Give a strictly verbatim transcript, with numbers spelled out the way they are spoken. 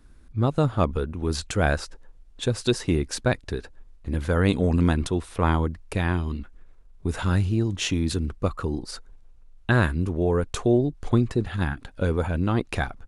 Mother Hubbard was dressed just as he expected, in a very ornamental flowered gown, with high-heeled shoes and buckles, and wore a tall pointed hat over her nightcap